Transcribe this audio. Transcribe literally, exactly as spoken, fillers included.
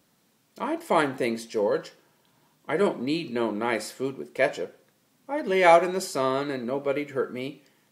"I'd find things, George. I don't need no nice food with ketchup. I'd lay out in the sun, and nobody'd hurt me,